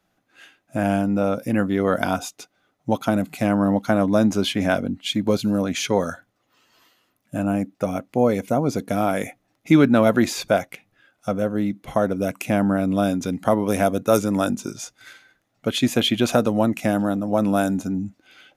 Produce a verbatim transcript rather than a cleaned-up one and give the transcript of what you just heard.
And the interviewer asked what kind of camera and what kind of lenses she had, and she wasn't really sure. And I thought, boy, if that was a guy, he would know every spec of every part of that camera and lens and probably have a dozen lenses. But she said she just had the one camera and the one lens, and